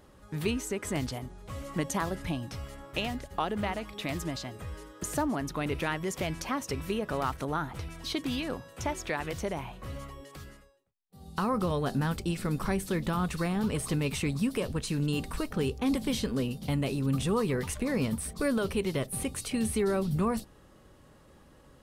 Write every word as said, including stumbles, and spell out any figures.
V six engine, metallic paint, and automatic transmission. Someone's going to drive this fantastic vehicle off the lot. Should be you. Test drive it today. Our goal at Mount Ephraim Chrysler Dodge Ram is to make sure you get what you need quickly and efficiently, and that you enjoy your experience. We're located at six two zero North